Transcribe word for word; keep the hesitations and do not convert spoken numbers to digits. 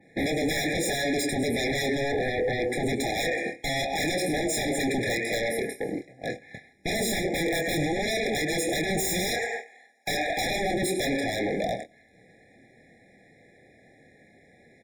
whether the man who found is covered by normal or, or covered by, uh, I just want something to take care of it for me, right? That is something at the moment I just, I don't see it, and I don't want to spend time on that.